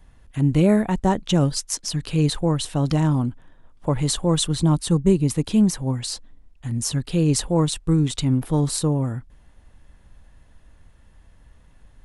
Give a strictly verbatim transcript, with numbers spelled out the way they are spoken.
And there at that jousts Sir Kay's horse fell down, for his horse was not so big as the king's horse, and Sir Kay's horse bruised him full sore.